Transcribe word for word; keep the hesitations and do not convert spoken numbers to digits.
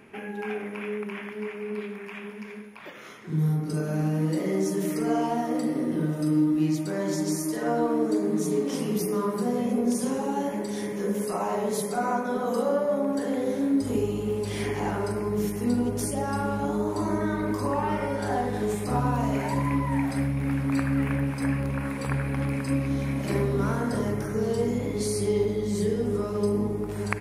My blood is a flood of rubies, precious stones. It keeps my veins hot. The fire's found a home in me. I move through town, I'm quiet like a fire. And my necklace is a rope.